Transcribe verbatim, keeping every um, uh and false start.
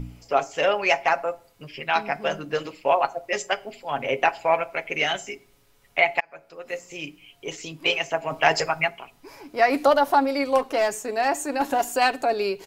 situação e acaba, no final, uhum. acabando dando fome. Essa criança está com fome, aí dá fome para a criança e aí acaba todo esse, esse empenho, essa vontade de amamentar. E aí toda a família enlouquece, né? Se não dá certo ali.